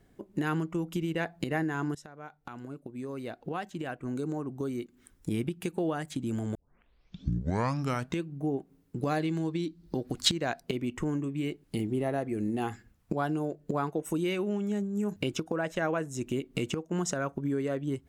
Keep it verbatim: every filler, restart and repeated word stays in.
n'amutuukirira era n'amusaba amuwe ku byoya waakiri atungemu olugoye yeebikkeko waakiri mu kubanga ate gwo gwali mubi okukira ebitundu bye ebirala byonna. Wano Wankofu yeewuunya nnyo ekikolwa kya Wazzike eky'okumusaba ku byoya bye